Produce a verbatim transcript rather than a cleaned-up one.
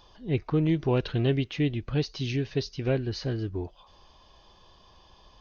est connu pour être une habituée du prestigieux Festival de Salzbourg.